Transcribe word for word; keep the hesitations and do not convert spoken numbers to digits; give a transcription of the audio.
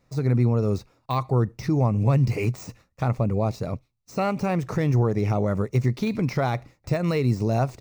also going to be one of those awkward two-on-one dates. Kind of fun to watch, though. Sometimes cringeworthy, however. If you're keeping track, ten ladies left,